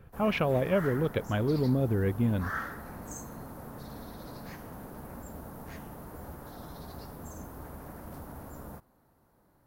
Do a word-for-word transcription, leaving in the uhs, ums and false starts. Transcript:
How shall I ever look at my little mother again?